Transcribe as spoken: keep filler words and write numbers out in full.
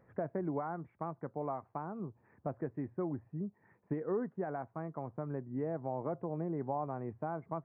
tout à fait louable, je pense que pour leurs fans, parce que c'est ça aussi, c'est eux qui, à la fin, consomment le billet, vont retourner les voir dans les salles. Je pense